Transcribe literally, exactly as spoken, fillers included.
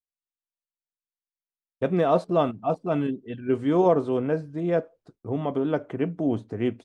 يا ابني اصلا اصلا الريفيورز والناس ديت هم بيقول لك كريب وستريبس.